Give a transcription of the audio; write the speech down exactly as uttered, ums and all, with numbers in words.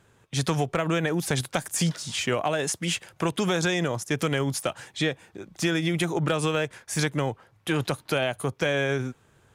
že to opravdu je neúcta, že to tak cítíš, jo, ale spíš pro tu veřejnost je to neúcta, že ti lidi u těch obrazovek si řeknou, jo, tak to je jako, to je